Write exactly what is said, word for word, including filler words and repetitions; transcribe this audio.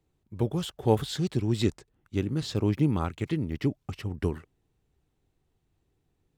بہٕ گوس خوفہٕ سۭتۍ روٗزتھ ییٚلہ مےٚ سروجنی مارکیٹہٕ نیٚچو أچھو ڈوٚل۔